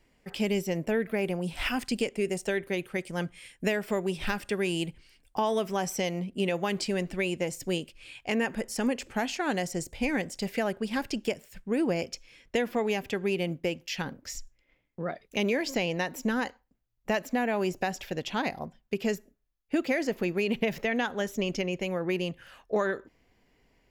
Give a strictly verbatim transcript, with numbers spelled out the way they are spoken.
Our kid is in third grade and we have to get through this third grade curriculum. Therefore, we have to read all of lesson, you know, one, two, and three this week. And that puts so much pressure on us as parents to feel like we have to get through it. Therefore, we have to read in big chunks. Right. And you're saying that's not, that's not always best for the child, because who cares if we read it if they're not listening to anything we're reading or